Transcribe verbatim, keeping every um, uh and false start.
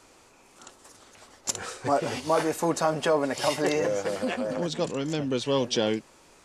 might, might be a full-time job in a couple of years. Always got to remember as well, Joe,